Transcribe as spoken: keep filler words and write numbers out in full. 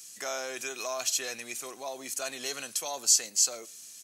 go, did it last year, and then we thought, well, we've done eleven and twelve ascents, so